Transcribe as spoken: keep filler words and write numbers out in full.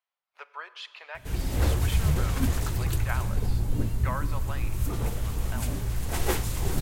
The bridge connects Swisher Road, Lake Dallas, Garza Lane,